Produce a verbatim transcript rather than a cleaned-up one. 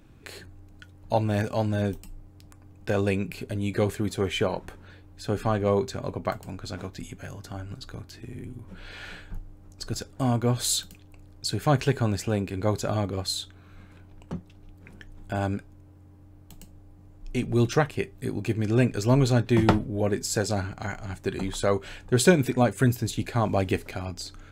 on their on their their link and you go through to a shop. So if I go to, I'll go back one because I go to eBay all the time. Let's go to let's go to Argos. So if I click on this link and go to Argos, um, it will track it. It will give me the link as long as I do what it says I, I have to do. So there are certain things, like for instance, you can't buy gift cards.